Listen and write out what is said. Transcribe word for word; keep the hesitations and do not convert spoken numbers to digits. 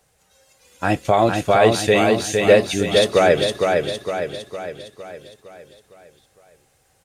I found I five things that you describe.